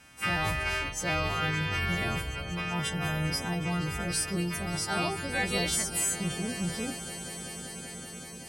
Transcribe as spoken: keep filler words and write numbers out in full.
So, so I'm, you know, washing those. I won the first week last week. Oh, congratulations. Thank you, thank you.